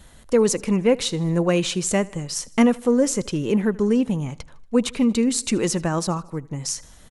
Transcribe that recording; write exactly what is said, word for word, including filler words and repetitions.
There was a conviction in the way she said this, and a felicity in her believing it, which conduced to Isabel's awkwardness.